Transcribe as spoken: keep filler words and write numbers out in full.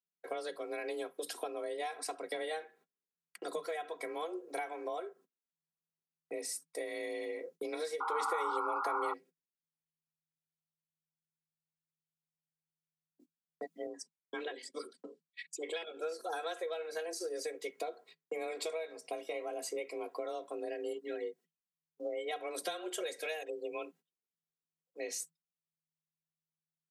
recuerdos de cuando era niño, justo cuando veía, o sea, porque veía, me acuerdo que veía Pokémon, Dragon Ball, este, y no sé si tuviste Digimon también. Ándale. Sí, claro, entonces además igual me salen esos videos en TikTok y me da un chorro de nostalgia igual así de que me acuerdo cuando era niño y veía, porque me gustaba mucho la historia de Digimon. Este,